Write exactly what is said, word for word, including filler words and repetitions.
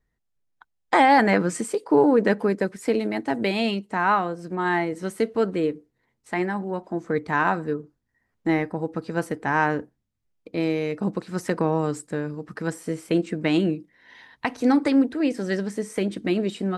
É, né? Você se cuida, cuida, se alimenta bem e tal, mas você poder sair na rua confortável, né? Com a roupa que você tá, é, com a roupa que você gosta, roupa que você se sente bem. Aqui não tem muito isso. Às vezes você se sente bem vestindo